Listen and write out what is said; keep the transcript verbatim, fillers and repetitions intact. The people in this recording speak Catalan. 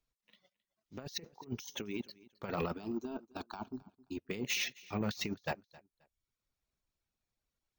Va ser construït per a la venda de carn i peix a la ciutat.